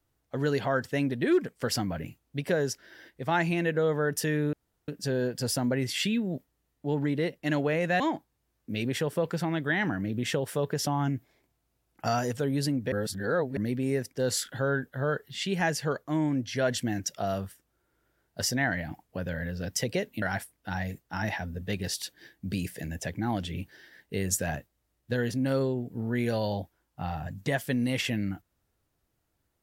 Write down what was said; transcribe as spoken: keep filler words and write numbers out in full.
a really hard thing to do for somebody, because if I hand it over to, to, to somebody, she w- will read it in a way that won't. Maybe she'll focus on the grammar. Maybe she'll focus on, uh, if they're using big words, or maybe if this, her, her, she has her own judgment of a scenario, whether it is a ticket, or I, I, I have the biggest beef in the technology is that there is no real, uh, definition